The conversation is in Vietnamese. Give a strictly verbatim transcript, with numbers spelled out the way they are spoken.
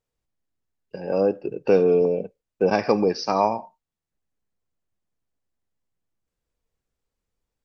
Trời ơi, từ từ từ hai không một sáu.